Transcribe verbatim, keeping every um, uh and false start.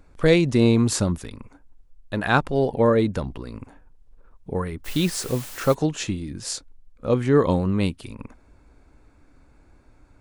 Pray Dame something, an apple or a dumpling, or a piece of truckle cheese of your own making.